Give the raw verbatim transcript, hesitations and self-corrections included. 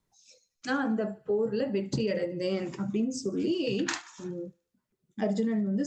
நான் அந்த போர்ல வெற்றி அடைந்தேன் அப்படின்னு சொல்லி அர்ஜுனன் வந்து